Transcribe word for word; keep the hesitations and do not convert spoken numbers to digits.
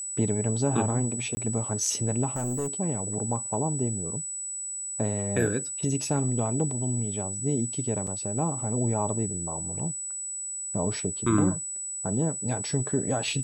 Birbirimize Hı hı. herhangi bir şekilde böyle hani sinirli haldeyken ya vurmak falan demiyorum. Ee, Evet. Fiziksel müdahale bulunmayacağız diye iki kere mesela hani uyardıydım ben bunu. Ya o şekilde. Hı. Hani ya çünkü ya